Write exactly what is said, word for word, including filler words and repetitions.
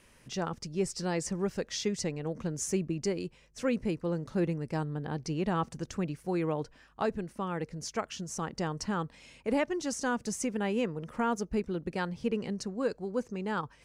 After yesterday's horrific shooting in Auckland's C B D, three people, including the gunman, are dead after the twenty-four-year-old opened fire at a construction site downtown. It happened just after seven a.m. when crowds of people had begun heading into work. Well, with me now